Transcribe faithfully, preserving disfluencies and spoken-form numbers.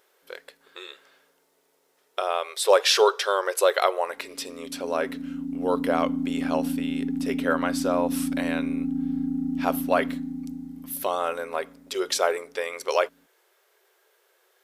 Mm. Um, so like short term, it's like I want to continue to like work out, be healthy, take care of myself, and have like fun and like do exciting things. But like